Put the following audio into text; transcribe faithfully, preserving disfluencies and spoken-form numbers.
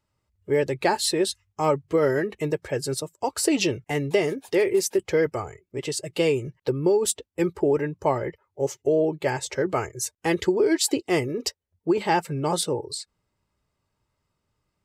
where the gases are burned in the presence of oxygen. And then there is the turbine, which is again the most important part of all gas turbines. And towards the end, we have nozzles.